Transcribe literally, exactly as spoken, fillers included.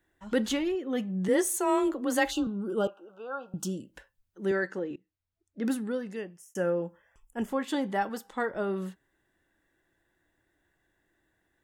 But Jay, like, this song was actually, like, very deep lyrically. It was really good. So, unfortunately, that was part of